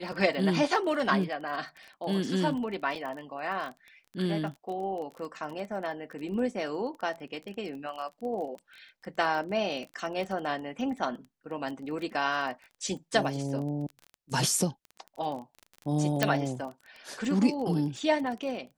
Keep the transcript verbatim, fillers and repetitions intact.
해야 되나? 음. 해산물은 음. 아니잖아. 어, 음, 수산물이 음. 많이 나는 거야. 그래갖고 음. 그 강에서 나는 그 민물새우가 되게 되게 유명하고 그 다음에 강에서 나는 생선으로 만든 요리가 진짜 맛있어. 오, 맛있어? 어, 진짜 어. 맛있어. 그리고 우리, 음. 희한하게